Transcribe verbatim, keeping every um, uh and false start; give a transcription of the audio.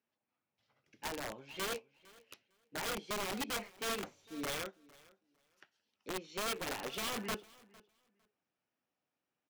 Alors, j'ai bah, j'ai la liberté ici, hein. Et j'ai, voilà, j'ai un bloc.